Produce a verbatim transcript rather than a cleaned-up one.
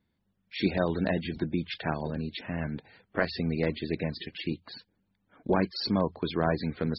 She held an edge of the beach towel in each hand, pressing the edges against her cheeks. White smoke was rising from the